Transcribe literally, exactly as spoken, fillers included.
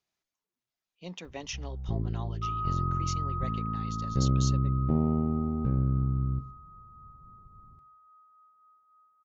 Interventional pulmonology is increasingly recognized as a specific